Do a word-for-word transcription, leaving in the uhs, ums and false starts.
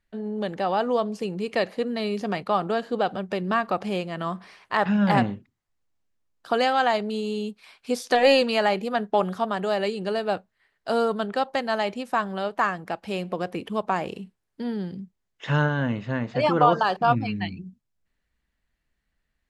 มันเหมือนกับว่ารวมสิ่งที่เกิดขึ้นในสมัยก่อนด้วยคือแบบมันเป็นมากกว่าเพลงอะเนาะแอบใช่แอบเขาเรียกว่าอะไรมี history มีอะไรที่มันปนเข้ามาด้วยแล้วหญิงก็เลยแบบเออมันก็เป็นอะไรที่ฟังแล้วต่างกับเพลงปกติทั่วไปอืมใช่ใช่แล้วอย่าใช่คือเราก็งบอลล่ะชอืม อบเพลงไหน